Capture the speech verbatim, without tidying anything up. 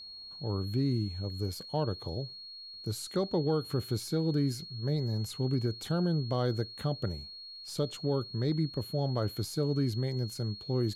or V, of this article, the scope of work for facilities maintenance will be determined by the company. Such work may be performed by facilities maintenance employees